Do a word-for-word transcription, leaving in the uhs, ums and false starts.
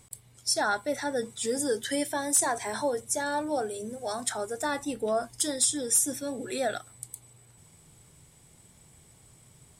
谢尔被他的侄子推翻下台后，加洛林王朝的大帝国正式四分五裂了。